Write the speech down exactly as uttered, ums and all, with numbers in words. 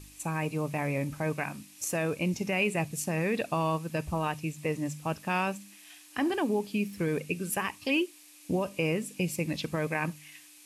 inside your very own program. So in today's episode of the Pilates Business Podcast, I'm going to walk you through exactly what is a signature program